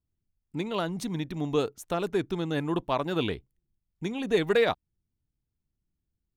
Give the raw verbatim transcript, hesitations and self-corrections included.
നിങ്ങൾ അഞ്ച് മിനിറ്റ് മുമ്പ് സ്ഥലത്ത് എത്തുമെന്ന് എന്നോട് പറഞ്ഞതല്ലേ. നിങ്ങൾ ഇത് എവിടെയാ?